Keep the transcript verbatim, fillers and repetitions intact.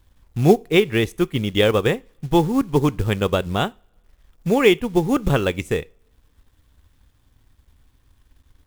মোক এই ড্ৰেছটো কিনি দিয়াৰ বাবে বহুত বহুত ধন্যবাদ, মা। মোৰ এইটো বহুত ভাল লাগিছে।